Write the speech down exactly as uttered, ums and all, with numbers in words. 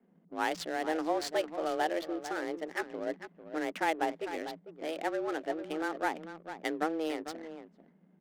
Why, sir, I done a whole slate full of letters and signs, and afterward, when I tried by figures, they every one of them came out right, and brung the answer.